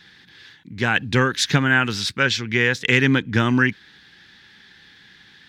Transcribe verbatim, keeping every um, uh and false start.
Got Dirks coming out as a special guest. Eddie Montgomery.